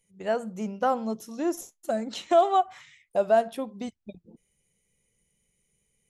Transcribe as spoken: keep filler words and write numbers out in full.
Biraz dinde anlatılıyor sanki ama ya ben çok bilmiyorum.